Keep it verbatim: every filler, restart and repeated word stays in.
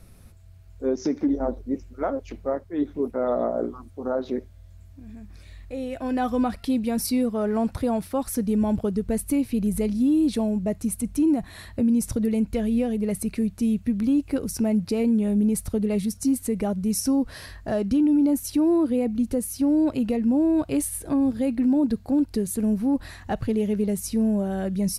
euh, ces clientélisme-là, je crois qu'il faudra l'encourager. Et on a remarqué bien sûr l'entrée en force des membres de PASTEF et des alliés, Jean-Baptiste Tine, ministre de l'Intérieur et de la Sécurité publique, Ousmane Diagne, ministre de la Justice, garde des Sceaux, euh, dénomination, réhabilitation également. Est-ce un règlement de compte selon vous après les révélations euh, bien sûr